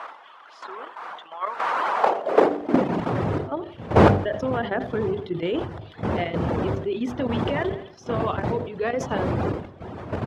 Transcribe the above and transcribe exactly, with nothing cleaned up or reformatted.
Soon, tomorrow. Well, that's all I have for you today, and it's the Easter weekend, so I hope you guys have